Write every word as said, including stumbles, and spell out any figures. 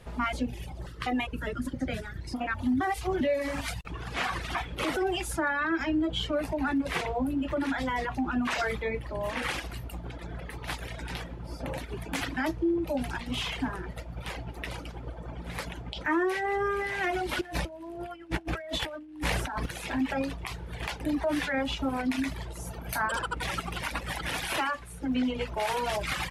Magic ten ninety-five. Ang sakit sa tenga. So, kailangan ko ng mask holder. Itong isa, I'm not sure kung ano to. Hindi ko na maalala kung anong order to. So, titignan natin kung ano siya. Ah, alam ko na to. Yung compression socks. Antay, yung compression socks na binili ko.